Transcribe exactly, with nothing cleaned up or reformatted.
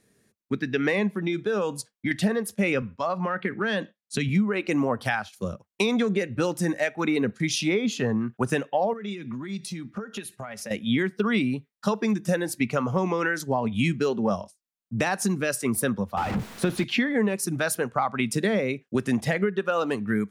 With the demand for new builds, your tenants pay above market rent, so you rake in more cash flow. And you'll get built-in equity and appreciation with an already agreed to purchase price at year three, helping the tenants become homeowners while you build wealth. That's investing simplified. So secure your next investment property today with Integra Development Group,